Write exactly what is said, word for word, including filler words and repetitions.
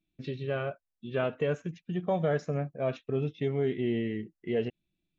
gente já, já ter esse tipo de conversa, né? Eu acho produtivo e, e a gente